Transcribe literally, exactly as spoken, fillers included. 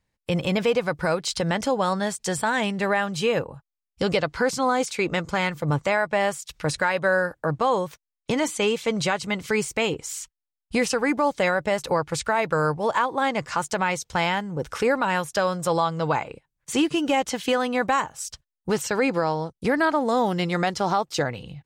an innovative approach to mental wellness designed around you. You'll get a personalized treatment plan from a therapist, prescriber, or both in a safe and judgment-free space. Your Cerebral therapist or prescriber will outline a customized plan with clear milestones along the way, so you can get to feeling your best. With Cerebral, you're not alone in your mental health journey.